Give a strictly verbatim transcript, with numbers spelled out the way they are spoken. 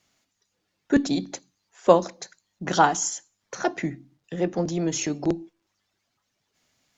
Petite, forte, grasse, trapue, répondit Monsieur Gault.